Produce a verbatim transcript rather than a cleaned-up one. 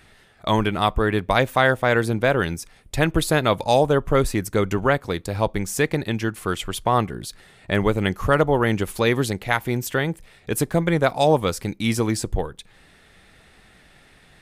Owned and operated by firefighters and veterans, ten percent of all their proceeds go directly to helping sick and injured first responders. And with an incredible range of flavors and caffeine strength, it's a company that all of us can easily support.